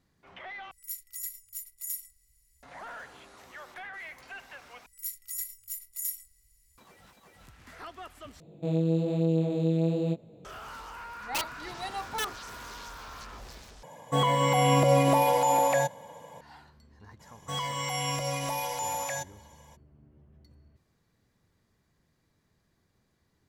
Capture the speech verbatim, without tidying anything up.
Chaos! Purge! Your very existence was... How about some... Drop you in a boot! And I tell myself...